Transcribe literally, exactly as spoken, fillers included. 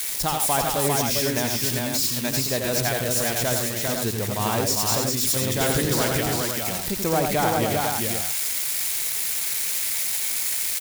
top five players in your national teams, and I think that does happen in franchise when it comes to demise to some of these franchises. Pick the right guy. Pick the right guy. Yeah.